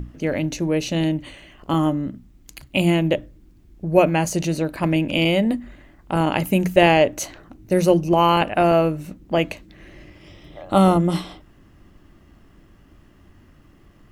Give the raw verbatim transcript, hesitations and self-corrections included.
your intuition, um, and what messages are coming in. Uh, I think that there's a lot of like, um,